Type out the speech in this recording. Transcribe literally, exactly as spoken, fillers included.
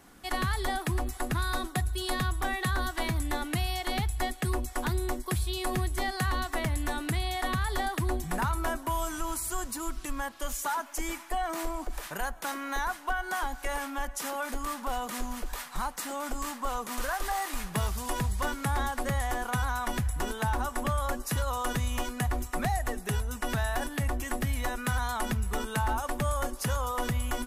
मैं तो साची कहूँ, रतन बना के मैं छोड़ू बहू, हाँ छोड़ू बहू रे मेरी बहू बना दे राम, गुलाबो छोरी ने मेरे दिल पे लिख दिया नाम, गुलाबो छोरी।